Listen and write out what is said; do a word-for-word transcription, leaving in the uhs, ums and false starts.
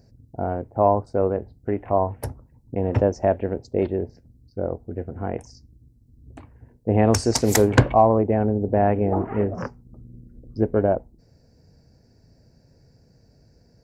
uh, tall, so that's pretty tall, and it does have different stages, so for different heights. The handle system goes all the way down into the bag and is zippered up.